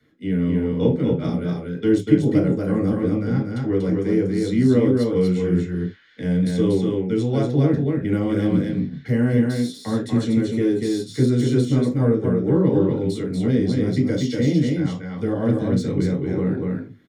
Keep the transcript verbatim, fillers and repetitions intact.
you know, you know open, open about, about it. it. There's, There's people, people that have grown up in that, that, where like where they, like, they have zero exposure. exposure. And, and so, so there's a lot, there's to, learn, to learn, you know, and, and, and parents aren't teaching their kids because it's just not a part of their world in certain ways. And I think that's changed now. There are things that we have to learn.